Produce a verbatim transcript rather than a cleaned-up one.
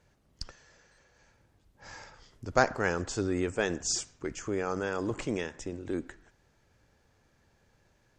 The background to the events which we are now looking at in Luke